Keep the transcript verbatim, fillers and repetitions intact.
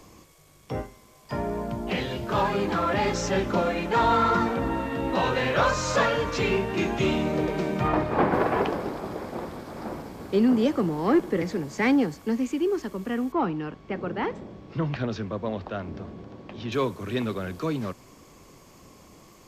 El Kohinoor es el Kohinoor, poderoso y chiquitín. En un día como hoy, pero hace unos años, nos decidimos a comprar un Kohinoor. ¿Te acordás? Nunca nos empapamos tanto. Y yo corriendo con el Kohinoor.